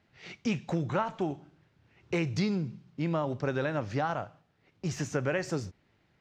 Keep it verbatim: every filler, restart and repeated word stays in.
И когато един има определена вяра и се събере с